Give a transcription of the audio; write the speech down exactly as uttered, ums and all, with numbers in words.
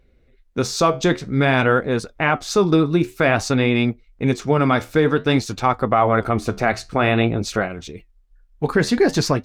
The subject matter is absolutely fascinating, and it's one of my favorite things to talk about when it comes to tax planning and strategy. Well, Chris, you guys just like